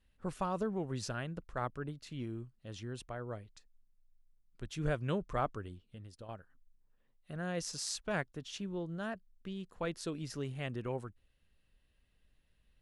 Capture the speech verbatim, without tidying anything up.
Her father will resign the property to you as yours by right, but you have no property in his daughter, and I suspect that she will not be quite so easily handed over.